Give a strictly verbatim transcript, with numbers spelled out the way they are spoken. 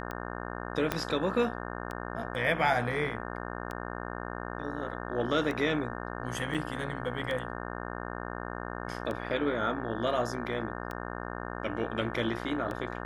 ترافيس كاباكا. عيب عليك. والله ده جامد وشبيه كيليان امبابي جاي. طب حلو يا عم والله العظيم جامد. طب ده مكلفين على فكرة.